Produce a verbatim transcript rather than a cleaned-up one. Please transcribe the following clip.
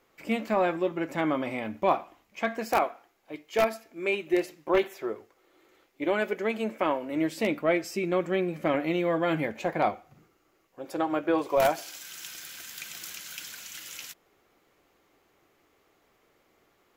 You can't tell I have a little bit of time on my hand, but check this out. I just made this breakthrough. You don't have a drinking fountain in your sink, right? See, no drinking fountain anywhere around here. Check it out. Rinsing out my Bill's glass.